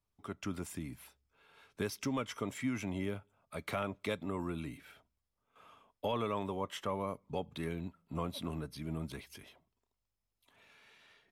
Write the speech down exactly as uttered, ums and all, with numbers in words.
to the thief. There's too much confusion here. I can't get no relief. All Along the Watchtower, Bob Dylan, neunzehnhundertsiebenundsechzig.